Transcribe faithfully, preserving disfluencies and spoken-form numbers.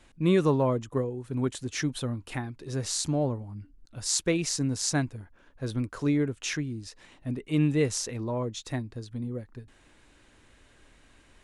Near the large grove in which the troops are encamped is a smaller one. A space in the center has been cleared of trees, and in this a large tent has been erected.